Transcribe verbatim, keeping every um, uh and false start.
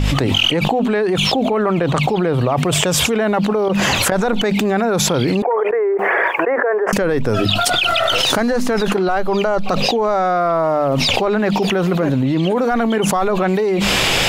ఉంటాయి, ఎక్కువ ప్లేస్ ఎక్కువ కోళ్ళు ఉంటాయి తక్కువ ప్లేస్లో, అప్పుడు స్ట్రెస్ ఫీల్ అయినప్పుడు ఫెదర్ పెకింగ్ అనేది వస్తుంది. ఇంకొకటి డీకంజెస్టెడ్ అవుతుంది. కంజెస్టెడ్ లేకుండా తక్కువ కోళ్ళని ఎక్కువ ప్లేస్లో పెంచండి. ఈ మూడు కనుక మీరు ఫాలో కండి,